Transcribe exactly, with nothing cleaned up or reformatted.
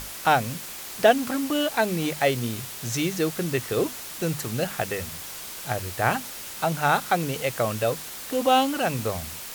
आं दानफ्रोमबो आंनि आयनि जि जौखोन्दोखौ दोनथुमनो हादों आरो दा आंहा आंनि एकाउन्टाव गोबां रां दं।